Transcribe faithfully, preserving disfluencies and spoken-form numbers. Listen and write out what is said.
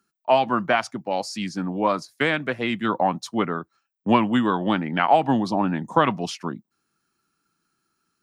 Auburn basketball season was fan behavior on Twitter when we were winning. Now, Auburn was on an incredible streak.